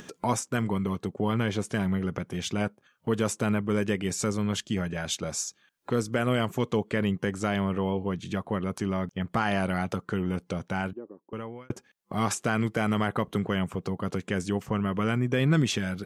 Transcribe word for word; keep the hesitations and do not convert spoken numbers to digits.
Azt nem gondoltuk volna, és az tényleg meglepetés lett, hogy aztán ebből egy egész szezonos kihagyás lesz. Közben olyan fotók keringtek Zionról, hogy gyakorlatilag ilyen pályára álltak körülötte a tárgyak, akkora volt. Aztán utána már kaptunk olyan fotókat, hogy kezd jó formában lenni, de én nem is erre,